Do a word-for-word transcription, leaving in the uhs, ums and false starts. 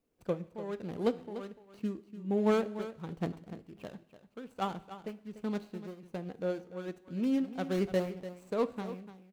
going forward, and I look forward to more content in the future. First off, thank you so much to Jason. Those words mean everything. So kind.